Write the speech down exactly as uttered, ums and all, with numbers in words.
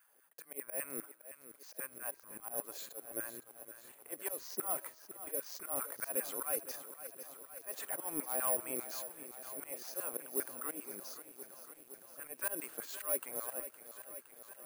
To me then, said that mildest of men, if you're snug, if you're snug, that is right. Fetch it home by all means, you may serve it with greens. And it's handy for striking light.